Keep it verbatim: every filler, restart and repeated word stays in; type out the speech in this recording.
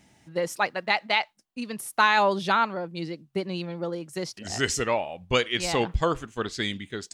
this, like that, that, that even style genre of music didn't even really exist yet. Exist at all. But it's yeah. so perfect for the scene because